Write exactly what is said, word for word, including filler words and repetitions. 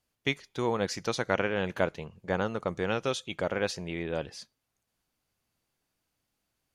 Pic tuvo una exitosa carrera en el karting, ganando campeonatos y carreras individuales.